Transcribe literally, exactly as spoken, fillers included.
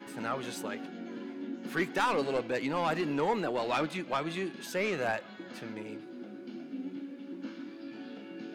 And I was just like freaked out a little bit. You know, I didn't know him that well. Why would you, why would you say that to me?